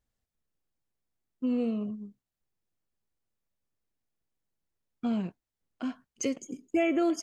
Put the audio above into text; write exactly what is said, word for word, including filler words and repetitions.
うん。はい。あ、じゃあ、ちっちゃい同士